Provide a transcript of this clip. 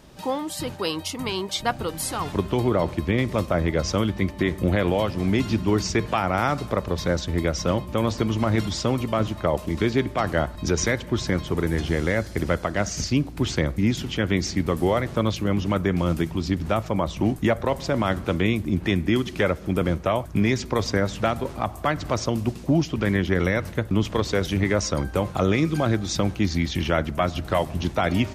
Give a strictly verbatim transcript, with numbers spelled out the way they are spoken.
consequentemente, da produção. O produtor rural que vem implantar irrigação, ele tem que ter um relógio, um medidor separado para processo de irrigação. Então, nós temos uma redução de base de cálculo. Em vez de ele pagar dezessete por cento sobre a energia elétrica, ele vai pagar cinco por cento. E isso tinha vencido agora, então nós tivemos uma demanda, inclusive, da FamaSul, e a própria Semagro também entendeu de que era fundamental nesse processo, dado a participação do custo da energia elétrica nos processos de irrigação. Então, além de uma redução que existe já de base de cálculo de tarifa